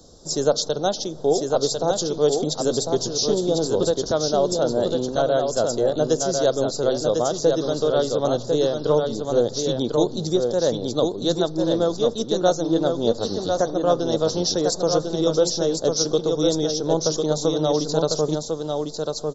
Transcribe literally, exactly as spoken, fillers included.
Za czternaście i pół, a wystarczy, że powiedz Fiński zabezpieczy trzy miliony złotych. Tutaj czekamy na ocenę i na realizację, na decyzję, aby móc realizować. Wtedy będą realizowane dwie drogi w Świdniku i dwie w terenie. Znowu, jedna w gminie Mełgiew i tym razem jedna w gminie Trawniki. Tak naprawdę najważniejsze jest to, że w chwili obecnej przygotowujemy jeszcze montaż finansowy na ulicę Racławicką.